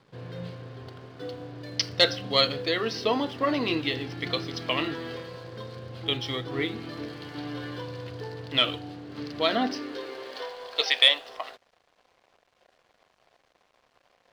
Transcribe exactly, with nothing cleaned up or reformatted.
That's why there is so much running in games, because it's fun. Don't you agree? No. Why not? Because it ain't fun.